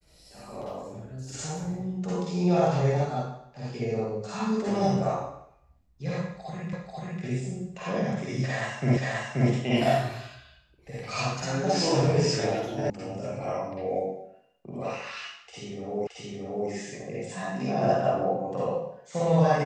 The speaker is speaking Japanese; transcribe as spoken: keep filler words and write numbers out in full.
その時には食べなかったけど、買うとなんか、いや、これ、これ別に食べなくていいかな、みたいな。で、買っちゃうとそれしかできないと思ったから、もう、うわーっていうの多いですよね。サーティワンだったらもうほんと、その場で